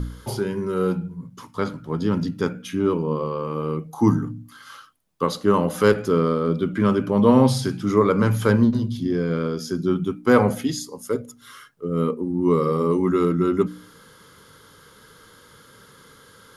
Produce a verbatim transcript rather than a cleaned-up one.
C'est une, presque on pourrait dire, une dictature euh, cool. Parce qu'en en fait, euh, depuis l'indépendance, c'est toujours la même famille qui est, c'est de, de père en fils, en fait, euh, où, euh, où le, le, le